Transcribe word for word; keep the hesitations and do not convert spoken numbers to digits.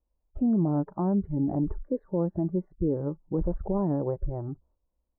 King Mark armed him and took his horse and his spear, with a squire with him.